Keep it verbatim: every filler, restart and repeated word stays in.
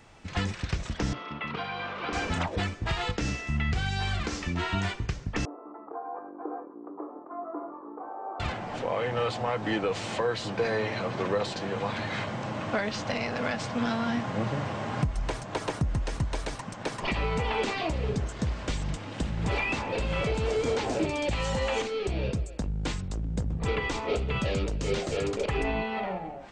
Well, you know, this might be the first day of the rest of your life. First day of the rest of my life? Mm-hmm.